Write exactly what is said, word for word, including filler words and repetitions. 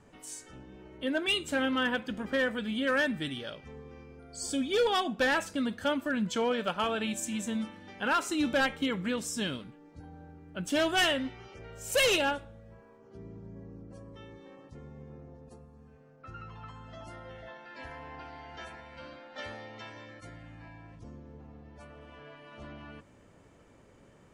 In the meantime, I have to prepare for the year-end video. So you all bask in the comfort and joy of the holiday season, and I'll see you back here real soon. Until then, see ya!